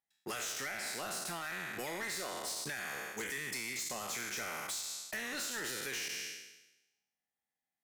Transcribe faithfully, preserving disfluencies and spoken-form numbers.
Less stress, less time, more results. Now, with Indeed Sponsored Jobs. And listeners of this